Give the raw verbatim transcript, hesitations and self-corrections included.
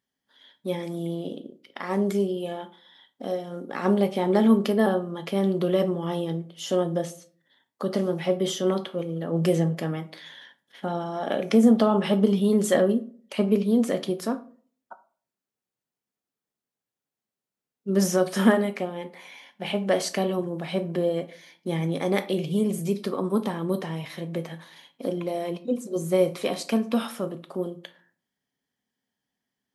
يعني عندي آآ عاملة ك عاملة لهم كده مكان دولاب معيّن للشنط بس، كتر ما باحب الشنط وال والجزم كمان. فالجزم طبعًا باحب الheels أوي، بتحبي الheels أكيد صح؟ بالضبط وأنا كمان، باحب أشكالهم وباحب يعني أنقي الheels دي بتبقى متعة، متعة يخرب بيتها. ال الheels بالذات في أشكال تحفة بتكون.